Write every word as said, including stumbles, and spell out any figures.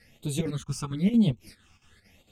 то зернышко сомнений.